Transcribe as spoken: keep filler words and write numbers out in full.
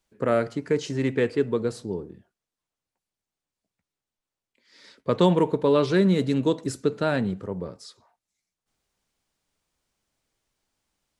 практика четыре-пять лет богословия. Потом рукоположение, один год испытаний пробацию.